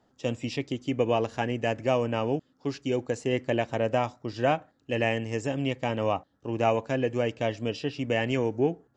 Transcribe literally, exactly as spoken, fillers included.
چەند فیشەکێکی بە باڵەخانەی دادگاوە ناوە و خوشکی ئەو کەسەیە کە لە قەرەداغ کوژرا لەلایەن هێزە ئەمنیەکانەوە. ڕووداوەکە لە دوای کاتژمێر شەشی بەیانیەوە بوو